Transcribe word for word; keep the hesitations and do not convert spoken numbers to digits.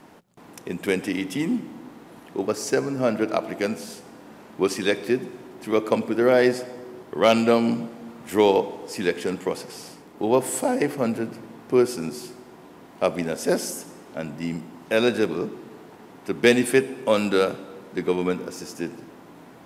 In twenty eighteen, over seven hundred applicants were selected through a computerized random draw selection process. Over five hundred persons have been assessed and deemed eligible to benefit under the government-assisted